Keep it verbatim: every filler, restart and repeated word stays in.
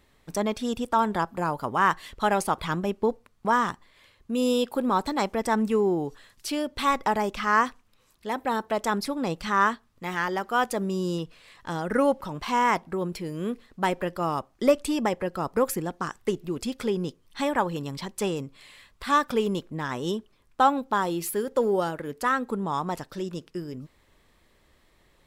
เจ้าหน้าที่ที่ต้อนรับเราค่ะว่าพอเราสอบถามไปปุ๊บว่ามีคุณหมอท่านไหนประจำอยู่ชื่อแพทย์อะไรคะและประประจำช่วงไหนคะนะคะแล้วก็จะมีรูปของแพทย์รวมถึงใบประกอบเลขที่ใบประกอบโรคศิลปะติดอยู่ที่คลินิกให้เราเห็นอย่างชัดเจนถ้าคลินิกไหนต้องไปซื้อตัวหรือจ้างคุณหมอมาจากคลินิกอื่น